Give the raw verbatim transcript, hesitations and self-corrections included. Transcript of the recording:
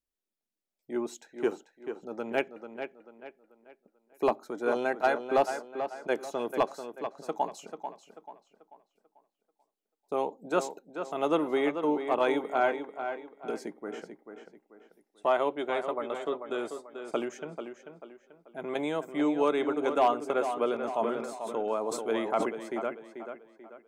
used here. Now the net, the net, the net, the net flux, which is L net I plus plus the external flux. Flux is a constant. So just just another way to arrive at this equation. So I hope you guys have understood this solution, and many of you were able to get the answer as well in the comments. So I was very happy to see that.